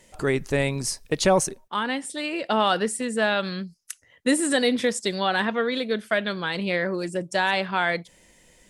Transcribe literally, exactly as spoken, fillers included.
great things at Chelsea? Honestly, oh, this is um, this is an interesting one. I have a really good friend of mine here who is a diehard